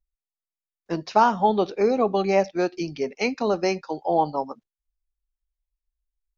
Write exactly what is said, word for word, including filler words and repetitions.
In twahûndert euro biljet wurdt yn gjin inkelde winkel oannommen.